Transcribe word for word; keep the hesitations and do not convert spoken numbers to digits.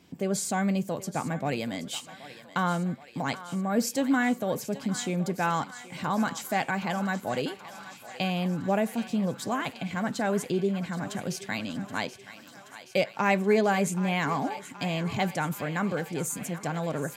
there were so many thoughts about my body image. Um, like most of my thoughts were consumed about how much fat I had on my body and what I fucking looked like and how much I was eating and how much I was training. Like it, I realize now, and have done for a number of years since I've done a lot of